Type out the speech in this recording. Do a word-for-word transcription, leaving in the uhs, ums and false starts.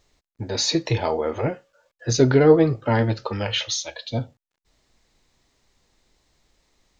The city, however, has a growing private commercial sector.